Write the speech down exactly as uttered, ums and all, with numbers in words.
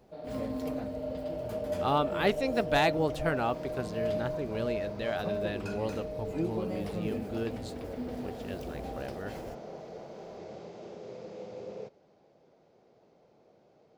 Um, I think the bag will turn up because there's nothing really in there other than World of Coca-Cola Museum goods, which is like whatever.